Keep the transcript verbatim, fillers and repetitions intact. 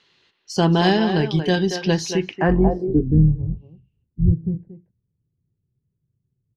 Sa mère, la guitariste classique Alice de Belleroche, y était.